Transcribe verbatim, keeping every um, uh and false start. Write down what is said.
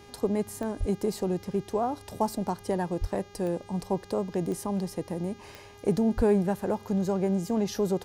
Quatre médecins étaient sur le territoire, trois sont partis à la retraite entre octobre et décembre de cette année. Et donc il va falloir que nous organisions les choses autrement.